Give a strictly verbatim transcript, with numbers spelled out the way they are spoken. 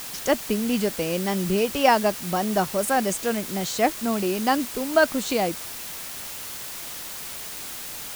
ಇಷ್ಟ ತಿಂಡಿ ಜೊತೆ ನಂಗ್ ಭೇಟಿಯಾಗಕ್ ಬಂದ ಹೊಸ ರೆಸ್ಟೋರೆಂಟ್‌ನ ಶೆಫ್ ನೋಡಿ ನಂಗ್ ತುಂಬಾ ಖುಷಿ ಆಯ್ತು.